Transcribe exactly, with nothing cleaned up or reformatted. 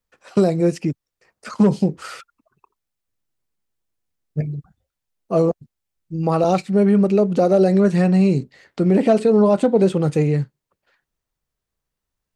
Language की। तो और महाराष्ट्र में भी मतलब ज्यादा लैंग्वेज है नहीं, तो मेरे ख्याल से अरुणाचल प्रदेश होना चाहिए।